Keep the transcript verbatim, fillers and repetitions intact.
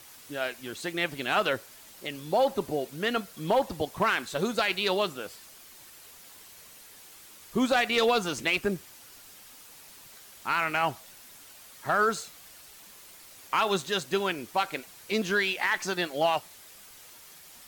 uh, your significant other in multiple minim- multiple crimes. So whose idea was this? Whose idea was this, Nathan? I don't know. Hers? I was just doing fucking injury accident law.